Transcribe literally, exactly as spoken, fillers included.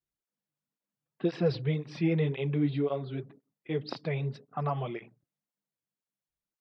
This has been seen in individuals with Epstein's anomaly.